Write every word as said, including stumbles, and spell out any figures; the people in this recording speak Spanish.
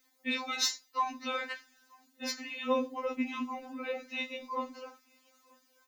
Lewis Tomkirk escribió por opinión concurrente en contra.